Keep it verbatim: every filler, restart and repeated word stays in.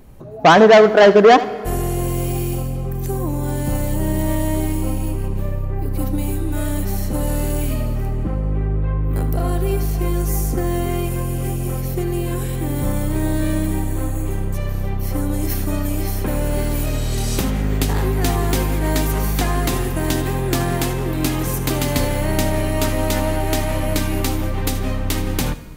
पानी रा ट्राई करिया